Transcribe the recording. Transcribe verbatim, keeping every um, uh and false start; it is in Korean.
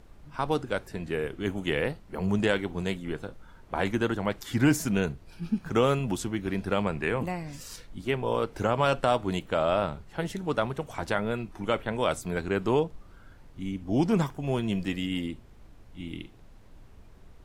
하버드 같은 이제 외국의 명문 대학에 보내기 위해서 말 그대로 정말 기를 쓰는 그런 모습을 그린 드라마인데요. 네. 이게 뭐 드라마다 보니까 현실보다는 좀 과장은 불가피한 것 같습니다. 그래도 이 모든 학부모님들이 이